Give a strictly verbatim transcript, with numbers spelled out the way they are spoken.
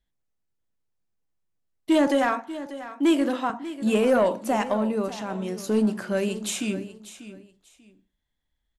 对呀，对呀，那个的话也有在欧六上面，所以你可以去。